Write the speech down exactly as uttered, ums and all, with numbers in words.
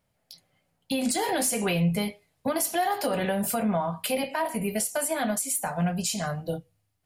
Il giorno seguente, un esploratore lo informò che i reparti di Vespasiano si stavano avvicinando.